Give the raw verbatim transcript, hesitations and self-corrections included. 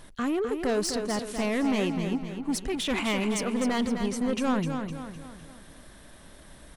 I am the ghost of that fair maiden whose picture hangs over the mantelpiece in the drawing room.